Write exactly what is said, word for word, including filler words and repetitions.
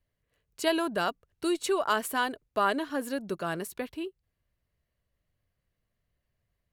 چلو دپ تُہۍ چھِو آسان پانہٕ حضرت دُکانس پٮ۪ٹھٕے۔